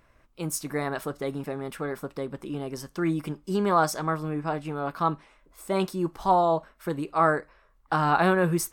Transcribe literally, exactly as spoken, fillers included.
Instagram at Flipped Egg. You can find me on Twitter at Flipped Egg, but the E-Egg is a three. You can email us at marvel movie pod at gmail dot com. Thank you, Paul, for the art. Uh, I don't know who's